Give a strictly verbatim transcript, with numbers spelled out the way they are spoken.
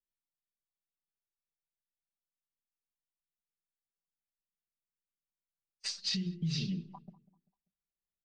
土いじり。